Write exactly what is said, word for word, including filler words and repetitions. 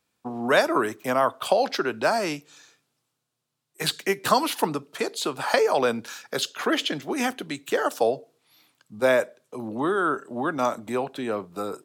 rhetoric in our culture today, is, it comes from the pits of hell. And as Christians, we have to be careful that we're we're not guilty of the